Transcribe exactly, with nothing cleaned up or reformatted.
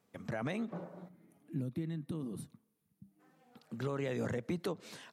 Siempre amén. Lo tienen todos. Gloria a Dios. Repito,